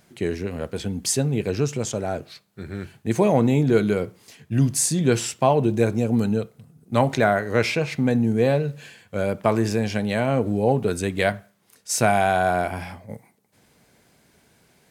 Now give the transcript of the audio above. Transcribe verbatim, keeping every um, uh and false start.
que je, on appelle ça une piscine, il reste juste le solage. Mm-hmm. Des fois, on est le, le, l'outil, le support de dernière minute. Donc, la recherche manuelle euh, par les ingénieurs ou autres, de dire, gars, ça...